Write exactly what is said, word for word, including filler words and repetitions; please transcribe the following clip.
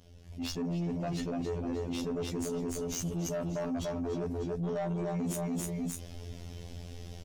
İşte bir işte bir işte başkasının suçlularından böyle böyle böyle